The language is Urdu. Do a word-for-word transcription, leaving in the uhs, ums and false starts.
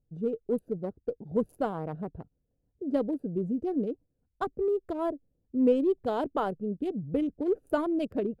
مجھے اس وقت غصہ آ رہا تھا جب اس وزیٹر نے اپنی کار میری کار پارکنگ کے بالکل سامنے کھڑی